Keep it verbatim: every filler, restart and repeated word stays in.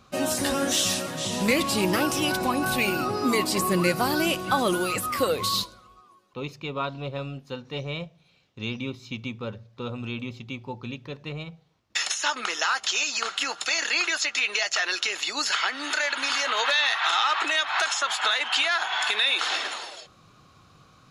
मिर्ची अट्ठानवे पॉइंट तीन, मिर्ची सुनने वाले ऑलवेज खुश। तो इसके बाद में हम चलते हैं रेडियो सिटी पर। तो हम रेडियो सिटी को क्लिक करते हैं। सब मिला के यूट्यूब पे रेडियो सिटी इंडिया चैनल के व्यूज हंड्रेड मिलियन हो गए। आपने अब तक सब्सक्राइब किया कि नहीं?